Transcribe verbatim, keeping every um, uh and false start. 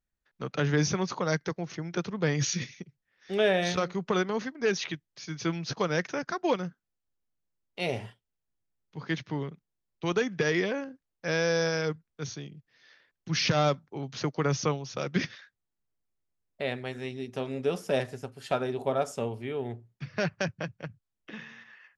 Não, às vezes você não se conecta com o filme, tá tudo bem. Sim. Só É, que o problema é um filme desses, que se você não se conecta, acabou, né? é. Porque, tipo, toda a ideia é, assim, puxar o seu coração, sabe? É, mas aí, então não deu certo essa puxada aí do coração, viu?